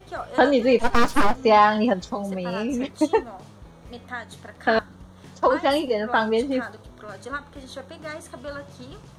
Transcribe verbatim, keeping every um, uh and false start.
等你自己大茶香，你很聪明。Metade pra cá. 抽象一点的方面去。Pro lado de lá, porque a gente vai pegar esse cabelo aqui